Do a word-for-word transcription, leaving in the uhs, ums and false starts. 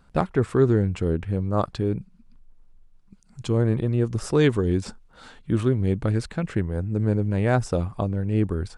Doctor further enjoined him not to join in any of the slave raids usually made by his countrymen, the men of Nyassa, on their neighbors.